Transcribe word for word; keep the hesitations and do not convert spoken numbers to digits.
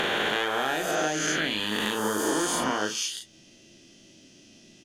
Arrive by train or horse march